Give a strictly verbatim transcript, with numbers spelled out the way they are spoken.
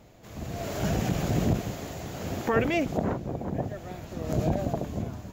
Pardon me?